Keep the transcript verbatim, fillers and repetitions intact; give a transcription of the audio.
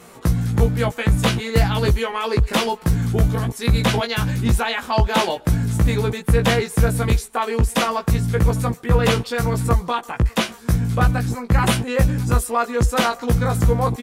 Kúpio pensikine, ali bio mali kalup, ukrom cigi konja i zajahao galop. Stigli mi ce de i sve sam ih stavio u stalak, ispekao sam pile i učenuo sam batak. Batak sam kasnije zasladio sa ratluk, raskomotio